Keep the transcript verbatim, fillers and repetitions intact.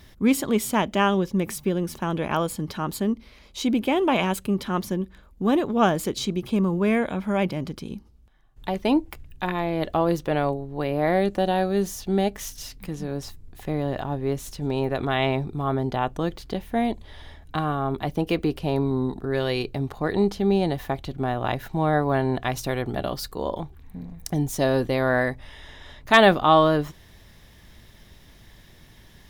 recently sat down with Mixed Feelings founder Allison Thompson, she began by asking Thompson when it was that she became aware of her identity. I think I had always been aware that I was mixed because it was fairly obvious to me that my mom and dad looked different. Um, I think it became really important to me and affected my life more when I started middle school. Mm. And so there were kind of all of